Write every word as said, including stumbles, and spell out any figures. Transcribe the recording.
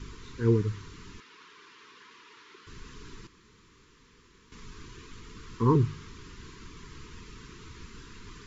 هو ده اه